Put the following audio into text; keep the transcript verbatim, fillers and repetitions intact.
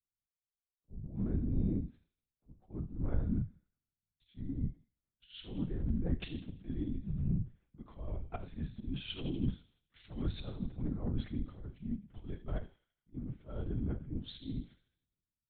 ومن Kudman, she showed them that capability because as history shows, from a certain point, obviously, because if you pull it back even further, then you'll see